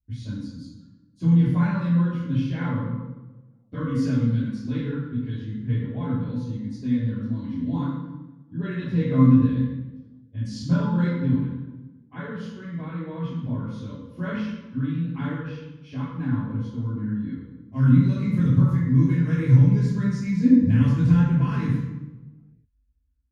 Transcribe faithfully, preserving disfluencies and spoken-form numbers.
your senses. So when you finally emerge from the shower thirty-seven minutes later, because you paid a water bill so you can stay in there as long as you want, you're ready to take on the day and smell great doing it. Irish Spring Body Wash and Bar Soap. Fresh, green, Irish. Shop now at a store near you. Are you looking for the perfect move-in ready home this spring season? Now's the time to buy it.